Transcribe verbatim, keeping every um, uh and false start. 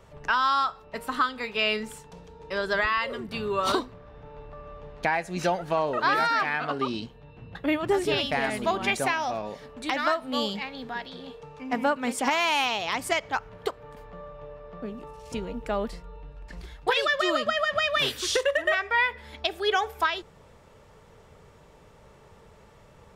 Oh, it's the Hunger Games. It was a random duo. Guys, we don't vote. We are family. I mean, what does okay, family? Vote yourself. Vote. Do I not vote me. Vote anybody. Mm-hmm. I vote myself. Hey, I said. Uh, what are you doing, Goat? Wait, wait, wait, wait, wait, wait, wait, wait. Remember, if we don't fight.